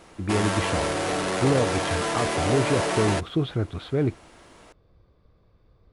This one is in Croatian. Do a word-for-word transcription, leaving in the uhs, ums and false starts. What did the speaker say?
i bijeli dišav. Neobičan, a pomožio stoji u susretu s velikim